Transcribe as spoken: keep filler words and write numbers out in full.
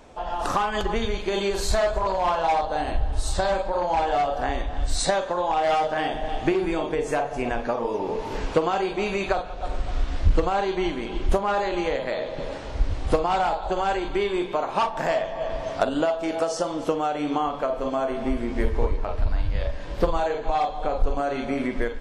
खामिद बीवी के लिए सैकड़ों आयात हैं, सैकड़ों आयात हैं, सैकड़ों आयात हैं। बीवियों पे ज्यादती न करो। तुम्हारी बीवी का तुम्हारी बीवी तुम्हारे लिए है, तुम्हारा तुम्हारी बीवी पर हक है। अल्लाह की कसम, तुम्हारी माँ का तुम्हारी बीवी पे कोई हक नहीं है, तुम्हारे बाप का तुम्हारी बीवी पे